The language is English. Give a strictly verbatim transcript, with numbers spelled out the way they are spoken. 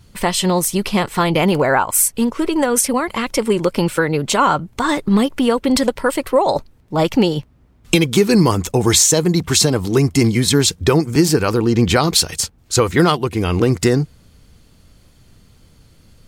Professionals you can't find anywhere else, including those who aren't actively looking for a new job, but might be open to the perfect role, like me. In a given month, over seventy percent of LinkedIn users don't visit other leading job sites. So if you're not looking on LinkedIn...